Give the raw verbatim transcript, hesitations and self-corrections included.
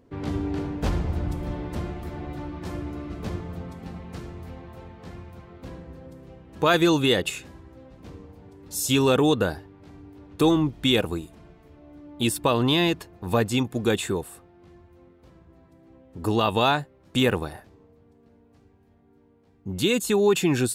Павел Вяч. Сила рода. Том первый. Исполняет Вадим Пугачев. Глава первая. Дети очень жестоки.